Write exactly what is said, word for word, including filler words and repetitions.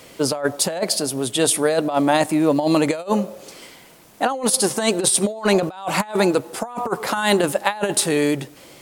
is our text, as was just read by Matthew a moment ago. And I want us to think this morning about having the proper kind of attitude